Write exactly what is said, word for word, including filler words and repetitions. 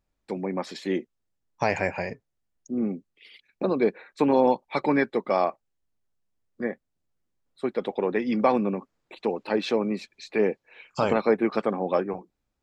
と思いますし。はいはいはい。うん。なので、その箱根とか、ね、そういったところでインバウンドの人を対象にしてはい。働かれている方の方がよ